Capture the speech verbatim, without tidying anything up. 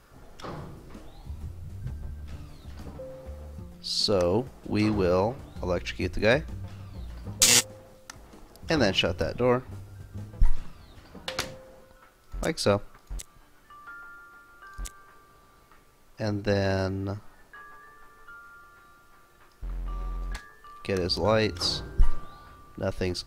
So we will electrocute the guy and then shut that door like so. And then get his lights. Nothing's